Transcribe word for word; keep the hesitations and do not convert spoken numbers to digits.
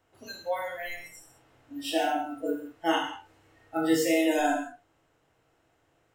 born and raised in the shop. Nah, I'm just saying, uh,